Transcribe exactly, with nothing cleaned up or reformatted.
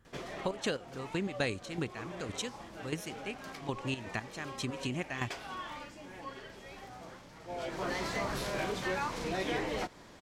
hỗ trợ đối với mười bảy trên mười tám tổ chức với diện tích một nghìn tám trăm chín mươi chín ha.